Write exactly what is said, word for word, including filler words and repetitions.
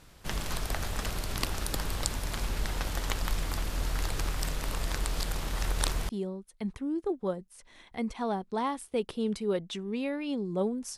Fields and through the woods, until at last they came to a dreary, lonesome